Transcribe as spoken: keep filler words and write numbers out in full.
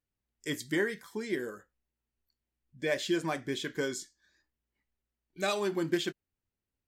it's very clear that she doesn't like Bishop because not only when Bishop